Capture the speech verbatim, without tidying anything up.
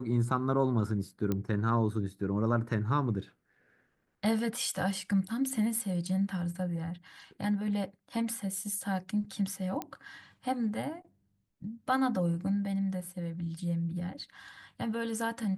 insanlar olmasın istiyorum. Tenha olsun istiyorum. Oralar tenha mıdır? Evet işte aşkım tam seni seveceğin tarzda bir yer. Yani böyle hem sessiz sakin kimse yok hem de bana da uygun benim de sevebileceğim bir yer. Yani böyle zaten